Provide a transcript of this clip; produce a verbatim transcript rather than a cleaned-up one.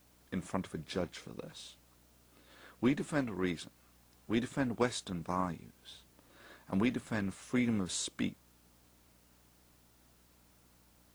in front of a judge for this. We defend reason, we defend Western values, and we defend freedom of speech